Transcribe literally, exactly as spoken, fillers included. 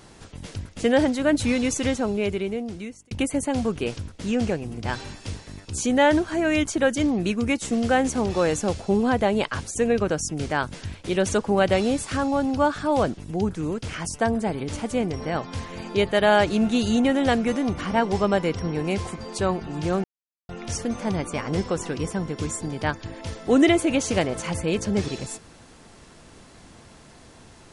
지난 한 주간 주요 뉴스를 정리해드리는 뉴스 듣기 세상보기 이은경입니다. 지난 화요일 치러진 미국의 중간선거에서 공화당이 압승을 거뒀습니다. 이로써 공화당이 상원과 하원 모두 다수당 자리를 차지했는데요. 이에 따라 임기 이 년을 남겨둔 바락 오바마 대통령의 국정 운영이 순탄하지 않을 것으로 예상되고 있습니다. 오늘의 세계 시간에 자세히 전해드리겠습니다.